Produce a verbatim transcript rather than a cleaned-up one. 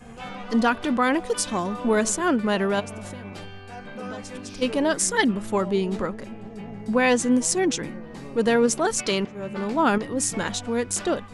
In Doctor Barnicott's hall, where a sound might arouse the family, the bust was taken outside before being broken, whereas in the surgery, where there was less danger of an alarm, it was smashed where it stood.